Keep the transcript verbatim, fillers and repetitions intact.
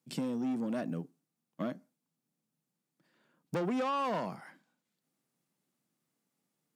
can't leave on that note, right? But we are